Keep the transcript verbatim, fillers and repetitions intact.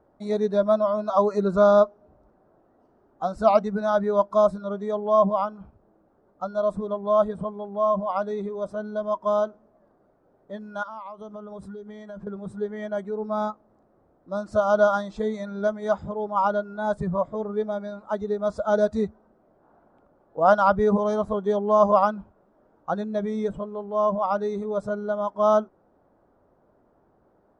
يرد منع أو إلزام. عن سعد بن أبي وقاص رضي الله عنه أن رسول الله صلى الله عليه وسلم قال: إن أعظم المسلمين في المسلمين جرما من سأل عن شيء لم يحرم على الناس فحرم من أجل مسألته. وعن أبي هريرة رضي الله عنه عن النبي صلى الله عليه وسلم قال: